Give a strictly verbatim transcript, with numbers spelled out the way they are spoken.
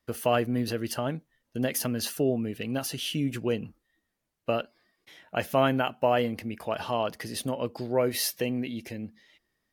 for five moves every time. The next time there's four moving. That's a huge win. But I find that buy-in can be quite hard because it's not a gross thing that you can